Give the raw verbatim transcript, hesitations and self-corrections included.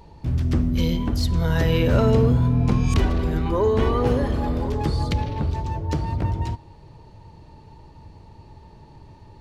It's my own remorse.